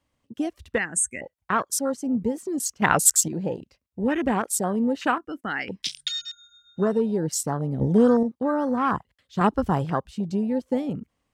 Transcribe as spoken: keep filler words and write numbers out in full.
Gift basket. Outsourcing business tasks you hate. What about selling with Shopify? Whether you're selling a little or a lot, Shopify helps you do your thing.